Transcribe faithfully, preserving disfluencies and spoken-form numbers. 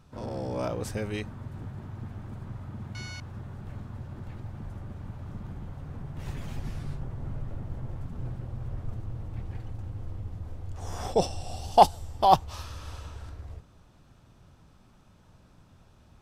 Oh, that was heavy.